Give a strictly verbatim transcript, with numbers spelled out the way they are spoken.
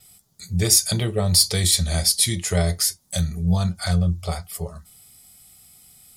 This underground station has two tracks and one island platform.